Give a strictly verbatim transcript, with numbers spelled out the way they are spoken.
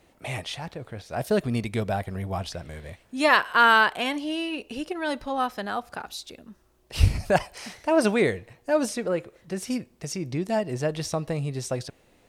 Man, Chateau Crystal. I feel like we need to go back and rewatch that movie. Yeah, uh, and he he can really pull off an elf costume. that, that was weird. That was super. Like, does he does he do that? Is that just something he just likes to?